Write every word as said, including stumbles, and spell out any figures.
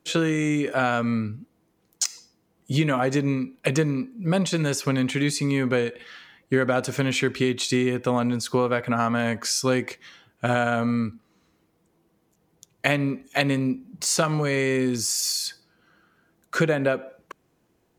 Actually, um, you know, I didn't, I didn't mention this when introducing you, but you're about to finish your PhD at the London School of Economics. Like, um, and, and in some ways could end up